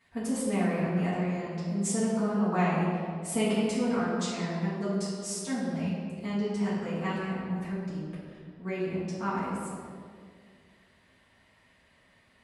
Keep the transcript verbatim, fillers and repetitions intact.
Princess Mary, on the other hand, instead of going away, sank into an armchair and looked sternly and intently at him with her deep, radiant eyes.